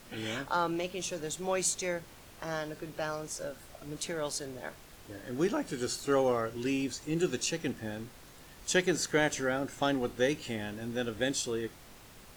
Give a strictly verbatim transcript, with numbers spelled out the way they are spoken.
Yeah. Um, making sure there's moisture and a good balance of materials in there. Yeah, and we like to just throw our leaves into the chicken pen. Chickens scratch around, find what they can, and then eventually